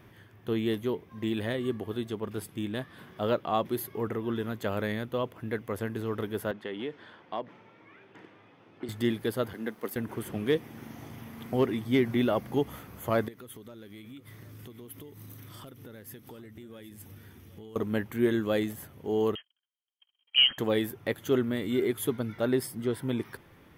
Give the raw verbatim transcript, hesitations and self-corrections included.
तो ये जो डील है ये बहुत ही ज़बरदस्त डील है। अगर आप इस ऑर्डर को लेना चाह रहे हैं तो आप हंड्रेड परसेंट इस ऑर्डर के साथ जाइए, आप इस डील के साथ हंड्रेड परसेंट खुश होंगे और ये डील आपको फ़ायदे का सौदा लगेगी। तो दोस्तों हर तरह से क्वालिटी वाइज और मटेरियल वाइज और वाइज एक्चुअल में ये एक सौ पैंतालीस जो इसमें लिखा